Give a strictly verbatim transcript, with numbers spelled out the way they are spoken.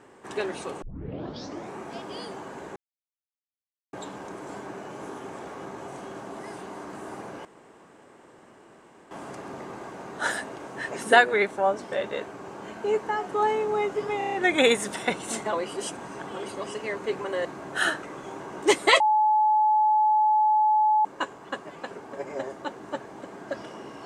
Taylor Swift. Zachary frustrated. He's not playing with me. Look at his face. No, he's just, I'm just gonna sit here and pick my nut.